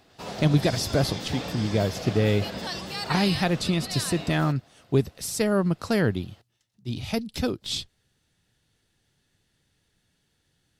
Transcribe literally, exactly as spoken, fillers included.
And we've got a special treat for you guys today. I had a chance to sit down with Sarah McClarity, the head coach